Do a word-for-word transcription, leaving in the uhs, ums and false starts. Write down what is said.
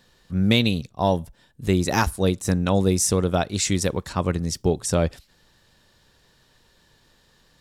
many of these athletes and all these sort of uh, issues that were covered in this book. So